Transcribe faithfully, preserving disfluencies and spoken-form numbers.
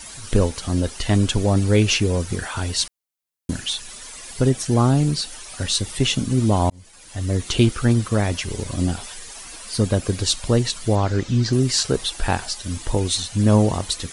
built on the ten to one ratio of your highest corners, but its lines are sufficiently long and they're tapering gradual enough so that the displaced water easily slips past and poses no obstacle.